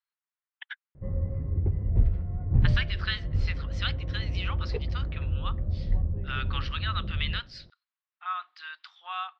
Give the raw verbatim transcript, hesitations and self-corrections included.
Ah, c'est vrai que t'es très, c'est tr- c'est vrai que t'es très exigeant parce que dis-toi que moi, euh, quand je regarde un peu mes notes, un, deux, trois,